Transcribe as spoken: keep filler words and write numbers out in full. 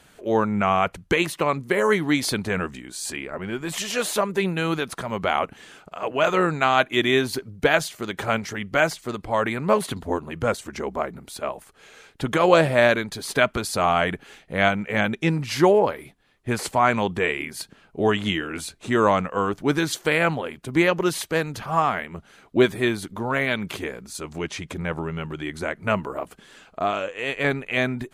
or not based on very recent interviews, see. I mean, this is just something new that's come about. Uh, whether or not it is best for the country, best for the party, and most importantly, best for Joe Biden himself, to go ahead and to step aside and, and enjoy his final days or years here on Earth with his family, to be able to spend time with his grandkids, of which he can never remember the exact number of, uh, and and